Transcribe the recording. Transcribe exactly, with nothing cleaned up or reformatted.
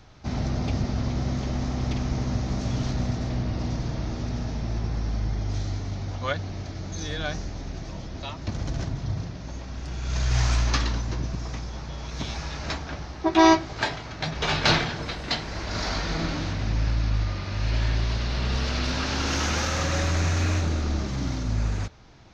Ủa, cái gì ở đây?